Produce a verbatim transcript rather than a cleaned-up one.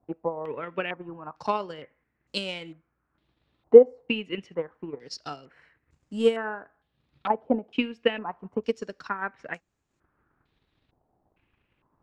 or, or whatever you want to call it. And this feeds into their fears of, yeah, I can accuse them, I can take it to the cops, I